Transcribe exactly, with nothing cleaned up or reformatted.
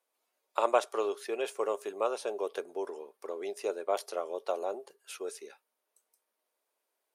Ambas producciones fueron filmadas en Gotemburgo, provincia de Västra Götaland, Suecia.